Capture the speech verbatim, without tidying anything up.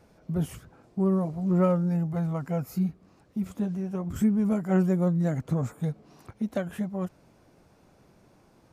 bez urlopów żadnych, bez wakacji i wtedy to przybywa każdego dnia troszkę i tak się po